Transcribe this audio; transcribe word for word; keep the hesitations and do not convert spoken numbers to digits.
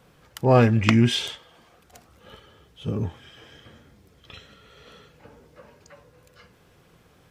lime juice. So